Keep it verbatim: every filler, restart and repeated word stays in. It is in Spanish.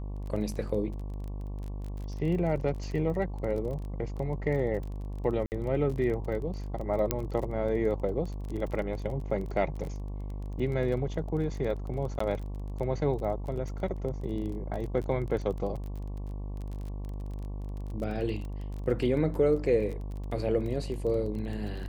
con este hobby. Sí, la verdad sí lo recuerdo. Es como que por lo mismo de los videojuegos, armaron un torneo de videojuegos y la premiación fue en cartas. Y me dio mucha curiosidad como saber cómo se jugaba con las cartas y ahí fue como empezó todo. Vale, porque yo me acuerdo que, o sea, lo mío sí fue una